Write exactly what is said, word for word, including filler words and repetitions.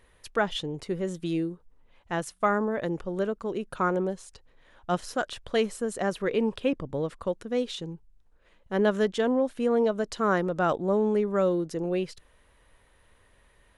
expression to his view, as farmer and political economist, of such places as were incapable of cultivation, and of the general feeling of the time about lonely roads and waste